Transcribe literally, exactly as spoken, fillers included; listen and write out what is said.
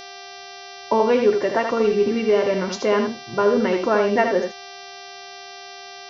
Hogei urtetako ibilbidearen ostean, badu nahikoa indar dezentzioa.